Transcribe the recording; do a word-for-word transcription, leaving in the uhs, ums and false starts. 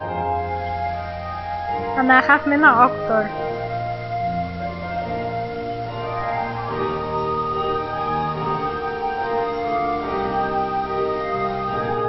انا اخاف منها اكتر.